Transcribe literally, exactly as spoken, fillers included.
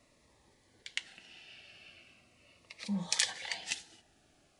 Oh, lovely.